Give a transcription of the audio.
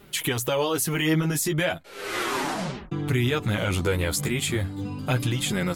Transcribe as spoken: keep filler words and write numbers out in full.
Оставалось время на себя. Приятное ожидание встречи, отличное настроение.